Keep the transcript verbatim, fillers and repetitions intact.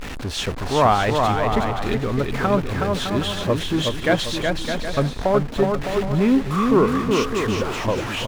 to surprise depicted on the countenances of his guests and imparted new courage to the host.